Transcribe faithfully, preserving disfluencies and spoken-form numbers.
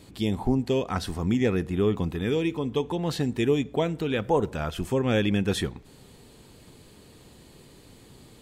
quien junto a su familia retiró el contenedor y contó cómo se enteró y cuánto le aporta a su forma de alimentación.